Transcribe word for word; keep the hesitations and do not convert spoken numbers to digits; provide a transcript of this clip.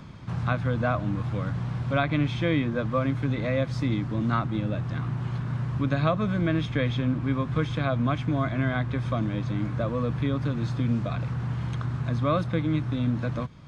I've heard that one before, but I can assure you that voting for the A F C will not be a letdown. With the help of administration, we will push to have much more interactive fundraising that will appeal to the student body, as well as picking a theme that the